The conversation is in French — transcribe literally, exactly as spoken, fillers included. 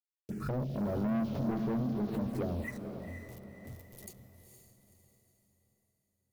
Frein à la ligne tibétaine au sens large.